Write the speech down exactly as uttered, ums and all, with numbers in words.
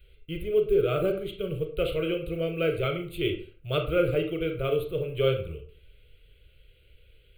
ইতিমধ্যে রাধাকৃষ্ণন হত্যা ষড়যন্ত্র মামলায় জামিন চেয়ে মাদ্রাজ হাইকোর্টের দ্বারস্থ হন জয়েন্দ্র।